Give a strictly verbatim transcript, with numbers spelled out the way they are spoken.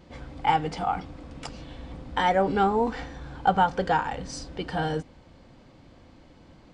Avatar. I don't know about the guys because